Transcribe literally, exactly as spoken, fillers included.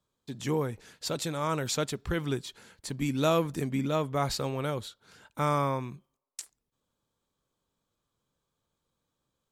a joy, such an honor, such a privilege to be loved and be loved by someone else. Um,